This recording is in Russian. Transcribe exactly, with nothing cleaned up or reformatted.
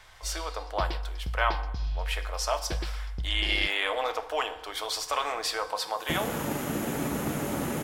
в этом плане, то есть прям вообще красавцы. И он это понял, то есть он со стороны на себя посмотрел,